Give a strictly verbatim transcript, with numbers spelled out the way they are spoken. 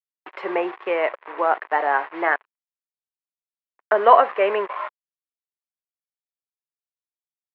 to make it work better now. A lot of gaming